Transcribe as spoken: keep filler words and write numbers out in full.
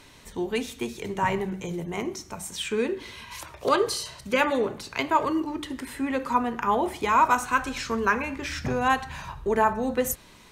So richtig in deinem Element, das ist schön. Und der Mond, ein paar ungute Gefühle kommen auf. Ja, was hat dich schon lange gestört oder wo bist